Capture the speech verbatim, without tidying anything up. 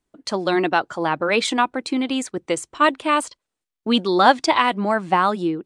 To learn about collaboration opportunities with this podcast, we'd love to add more value